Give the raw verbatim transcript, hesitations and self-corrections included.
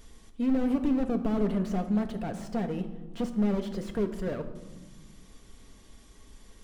You know, Hippie never bothered himself much about study, just managed to scrape through.